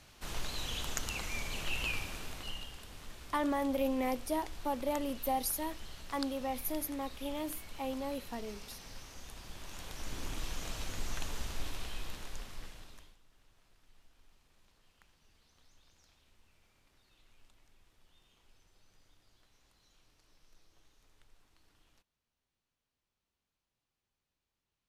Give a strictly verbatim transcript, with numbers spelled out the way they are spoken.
El mandrinatge pot realitzar-se en diverses màquines eina diferents.